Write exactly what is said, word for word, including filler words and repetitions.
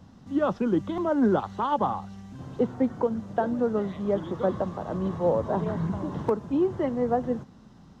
Ya se le queman las habas. Estoy contando los días que faltan para mi boda. Por fin se me va a hacer